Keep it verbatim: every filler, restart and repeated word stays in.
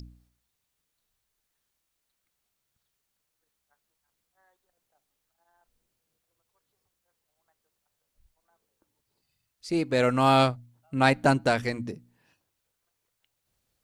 Sí, pero no, no hay tanta gente.